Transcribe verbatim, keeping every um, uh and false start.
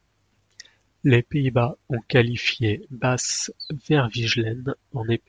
Les Pays-Bas ont qualifié Bas Verwijlen en épée.